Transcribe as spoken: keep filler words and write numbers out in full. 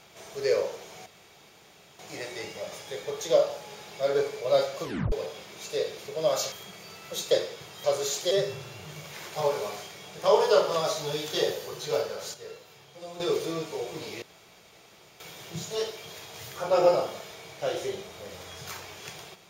腕を入れていきます。でこっちがなるべく同じ首のところにしてこの足そして外して倒れます。倒れたらこの足抜いてこっち側に出してこの腕をずっと奥に入れそして肩がなの体勢に